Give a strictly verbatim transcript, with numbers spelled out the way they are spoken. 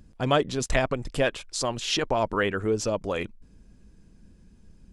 I might just happen to catch some ship operator who is up late.